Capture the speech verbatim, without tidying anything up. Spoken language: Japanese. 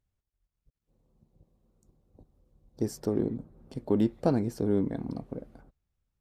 ゲストルーム。結構立派なゲストルームやもんな、これ。